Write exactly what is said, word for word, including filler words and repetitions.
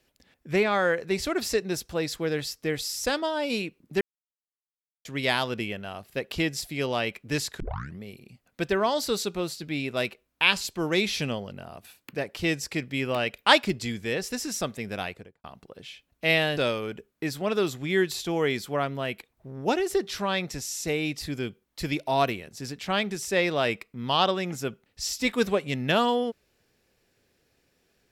they are, they sort of sit in this place where there's, there's semi, there's reality enough that kids feel like this could be me, but they're also supposed to be like aspirational enough that kids could be like, I could do this. This is something that I could accomplish. And Ode is one of those weird stories where I'm like, what is it trying to say to the to the audience? Is it trying to say like modeling's a stick with what you know?